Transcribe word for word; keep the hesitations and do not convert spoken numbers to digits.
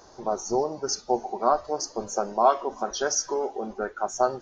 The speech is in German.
Er war Sohn des Prokurators von San Marco Francesco und der Cassandra